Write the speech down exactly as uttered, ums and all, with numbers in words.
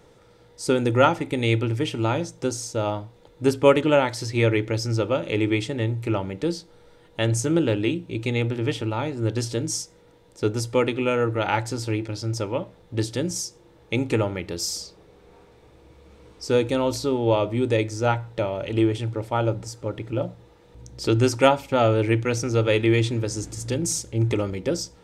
So in the graph, you can able to visualize this, uh, this particular axis here represents our elevation in kilometers. And similarly, you can able to visualize the distance. So this particular axis represents our distance in kilometers. So you can also uh, view the exact uh, elevation profile of this particular. So this graph uh, represents our elevation versus distance in kilometers.